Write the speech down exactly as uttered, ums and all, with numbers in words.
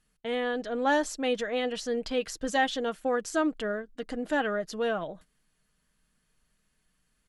And unless Major Anderson takes possession of Fort Sumter, the Confederates will.